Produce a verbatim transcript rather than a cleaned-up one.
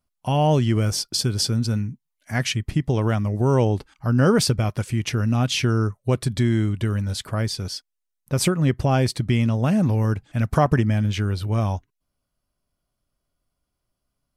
all U S citizens and actually people around the world are nervous about the future and not sure what to do during this crisis. That certainly applies to being a landlord and a property manager as well.